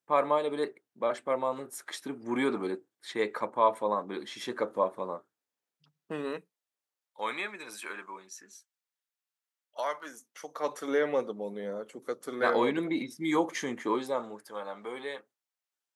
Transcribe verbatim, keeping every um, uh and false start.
parmağıyla böyle baş parmağını sıkıştırıp vuruyordu böyle şeye, kapağa falan, böyle şişe kapağı falan. Hı hı. Oynuyor muydunuz hiç öyle bir oyun siz? Abi çok hatırlayamadım onu ya. Çok Ya hatırlayamadım. oyunun bir ismi yok çünkü o yüzden muhtemelen böyle